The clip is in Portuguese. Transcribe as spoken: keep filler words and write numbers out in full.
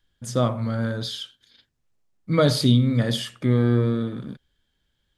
só, mas, mas sim, acho que